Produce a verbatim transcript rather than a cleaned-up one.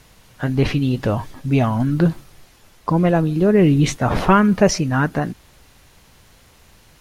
Ha definito "Beyond" come la migliore rivista fantasy nata